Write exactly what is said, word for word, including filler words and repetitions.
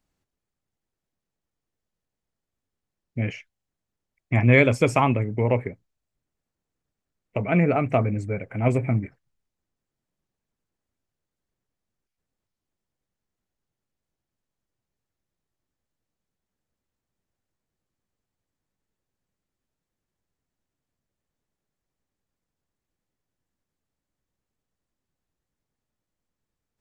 ماشي. يعني هي الاساس عندك الجغرافيا. طب انهي الامتع بالنسبه لك؟ انا عاوز افهم دي.